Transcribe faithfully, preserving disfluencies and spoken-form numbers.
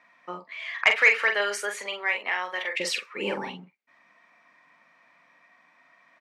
I pray for those listening right now that are just reeling.